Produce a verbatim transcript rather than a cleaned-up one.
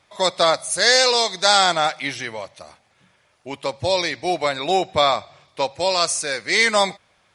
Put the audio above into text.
rokota celog dana i života. U topoli bubanj lupa, topola se vinom